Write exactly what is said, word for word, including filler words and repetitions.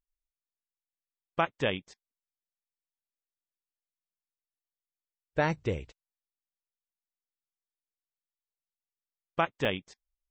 Backdate. Backdate. Backdate.